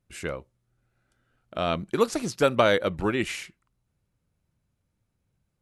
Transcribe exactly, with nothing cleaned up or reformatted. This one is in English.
show. Um, it looks like it's done by a British